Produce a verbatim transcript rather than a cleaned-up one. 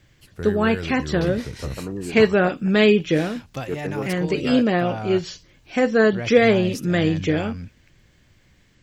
Very the Waikato, Heather Major, but, yeah, no, and cool. the email uh, is Heather J Major and, um,